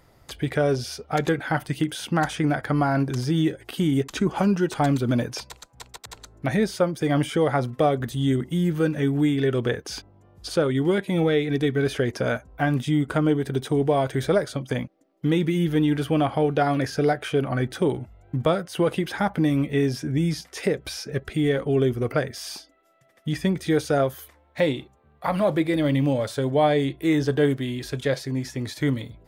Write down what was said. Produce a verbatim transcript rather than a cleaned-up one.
It's because I don't have to keep smashing that Command Z key two hundred times a minute. Now here's something I'm sure has bugged you even a wee little bit. So you're working away in Adobe Illustrator and you come over to the toolbar to select something. Maybe even you just want to hold down a selection on a tool. But what keeps happening is these tips appear all over the place. You think to yourself, hey, I'm not a beginner anymore, so why is Adobe suggesting these things to me?